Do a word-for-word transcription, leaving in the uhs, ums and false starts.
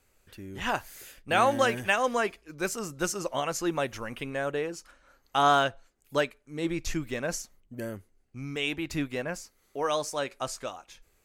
Two. Yeah. Now yeah. I'm like, now I'm like, this is this is honestly my drinking nowadays. Uh, like maybe two Guinness. Yeah. Maybe two Guinness, or else like a Scotch.